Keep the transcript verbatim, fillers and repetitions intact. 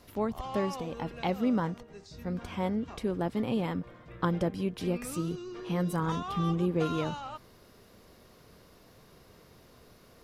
fourth Thursday of every month from ten to eleven a.m. on W G X C Hands On Community Radio.